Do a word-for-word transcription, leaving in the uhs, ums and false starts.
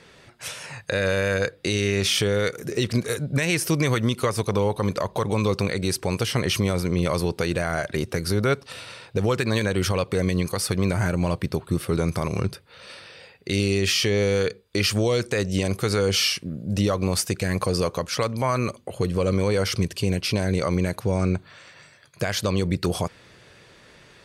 Uh, és uh, nehéz tudni, hogy mik azok a dolgok, amit akkor gondoltunk egész pontosan, és mi az, mi azóta így rá rétegződött, de volt egy nagyon erős alapélményünk az, hogy mind a három alapító külföldön tanult. És, uh, és volt egy ilyen közös diagnosztikánk azzal kapcsolatban, hogy valami olyasmit kéne csinálni, aminek van társadalomjobbító hat.